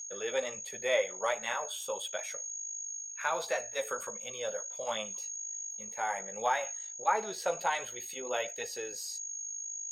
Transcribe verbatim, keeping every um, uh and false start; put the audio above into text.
living in today, right now, so special. How is that different from any other point in time? And why why do sometimes we feel like this is